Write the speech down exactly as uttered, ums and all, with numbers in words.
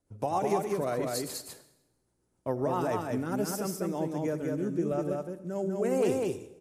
The body, the body of Christ, Christ arrived, not, not as something, something altogether, altogether new, beloved. beloved. No, no way. way.